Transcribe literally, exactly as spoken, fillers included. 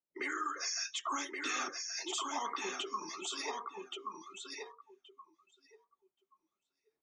Mirror ads, great mirror ads, sparkle to mosaic, to mosaic.